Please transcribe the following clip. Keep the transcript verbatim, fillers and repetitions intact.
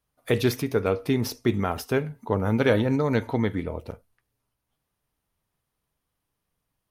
È gestita dal Team Speedmaster con Andrea Iannone come pilota.